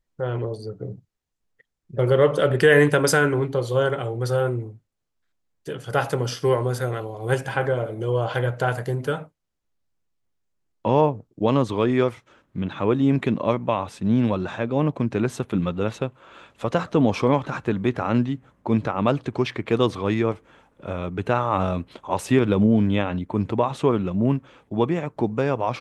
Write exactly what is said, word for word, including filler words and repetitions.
فاهم قصدك. انت جربت قبل كده يعني انت مثلا وانت صغير او مثلا فتحت مشروع مثلا او عملت حاجه اللي هو حاجه بتاعتك انت؟ اه وانا صغير، من حوالي يمكن اربع سنين ولا حاجة، وانا كنت لسه في المدرسة. فتحت مشروع تحت البيت عندي، كنت عملت كشك كده صغير، آه، بتاع آه، عصير ليمون. يعني كنت بعصر الليمون وببيع الكوباية بعشرة